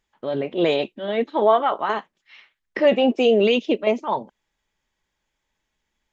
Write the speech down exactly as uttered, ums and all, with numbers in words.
ตัวเล็กๆเลยเพราะว่าแบบว่าคือจริงๆลี่คิดไว้สอง